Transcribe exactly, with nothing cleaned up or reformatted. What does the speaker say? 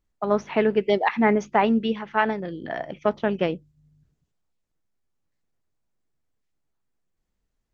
خلاص حلو جدا، يبقى احنا هنستعين بيها فعلا ال- الفترة الجاية.